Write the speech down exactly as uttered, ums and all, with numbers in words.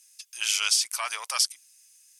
že si kladie otázky.